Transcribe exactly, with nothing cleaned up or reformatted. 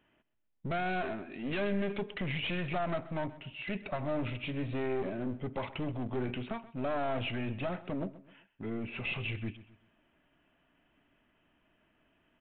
Ben, il y a une méthode que j'utilise là maintenant tout de suite. Avant, j'utilisais un peu partout Google et tout ça. Là, je vais directement euh, sur ChatGPT.